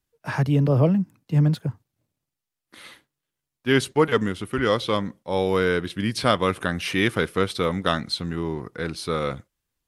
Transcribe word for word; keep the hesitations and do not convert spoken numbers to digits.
Har de ændret holdning, de her mennesker? Det spurgte jeg dem jo selvfølgelig også om, og øh, hvis vi lige tager Wolfgang Schäfer i første omgang, som jo altså